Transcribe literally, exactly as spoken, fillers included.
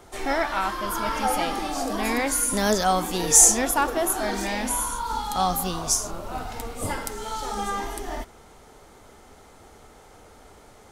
Per office, what do you say? Nurse? Nurse office. Nurse office or nurse? Office.